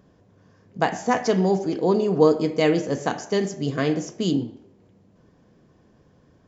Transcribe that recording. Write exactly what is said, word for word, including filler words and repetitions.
But such a move will only work if there is a substance behind the spin